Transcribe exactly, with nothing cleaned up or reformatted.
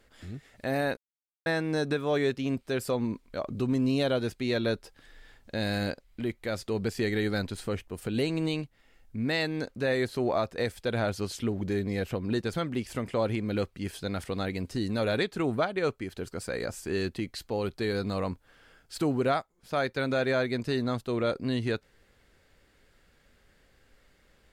Mm. Eh, men det var ju ett Inter som ja, dominerade spelet, eh, lyckas då besegra Juventus först på förlängning. Men det är ju så att efter det här så slog det ner som lite som en blixt från klar himmel uppgifterna från Argentina. Och det här är trovärdiga uppgifter ska sägas. Tycksport är ju en av de stora sajterna där i Argentina, stora nyheter.